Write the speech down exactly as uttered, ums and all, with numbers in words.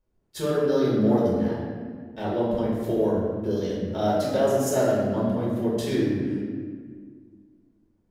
two hundred million more than that at one point four billion. Uh, two thousand seven, one point four two.